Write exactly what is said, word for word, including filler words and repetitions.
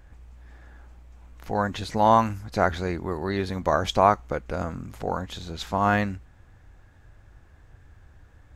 four inches long. It's actually, we're, we're using bar stock, but um, four inches is fine.